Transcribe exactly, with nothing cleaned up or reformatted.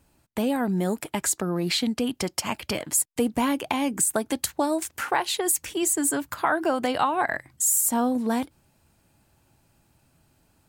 They are milk expiration date detectives. They bag eggs like the twelve precious pieces of cargo they are. So let